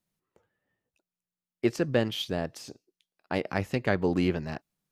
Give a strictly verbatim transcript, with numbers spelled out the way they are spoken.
It's a bench that I I think I believe in that.